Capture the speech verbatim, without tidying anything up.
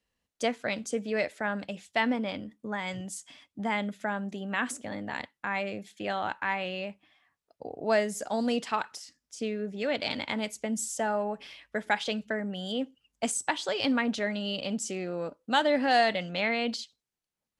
different to view it from a feminine lens than from the masculine that I feel I was only taught to view it in. And it's been so refreshing for me, especially in my journey into motherhood and marriage,